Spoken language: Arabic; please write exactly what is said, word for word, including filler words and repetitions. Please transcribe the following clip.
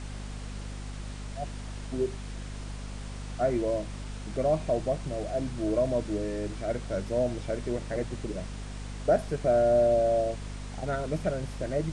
ايوه، جراحة وبطنة وقلب ورمد ومش عارف عظام مش عارف ايه والحاجات دي كلها. بس ف انا مثلا السنة دي